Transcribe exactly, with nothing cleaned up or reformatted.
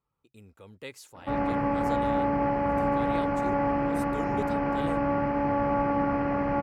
Income tax file केलो ना जाल्यार अधिकारी आमचेर बोगस दंड थापतले.